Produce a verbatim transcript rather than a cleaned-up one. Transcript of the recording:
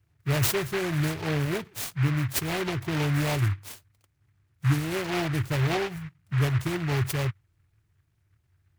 והספר נאורות במצרים הקולוניאלית. יראה אור בקרוב, גם כן בהוצאת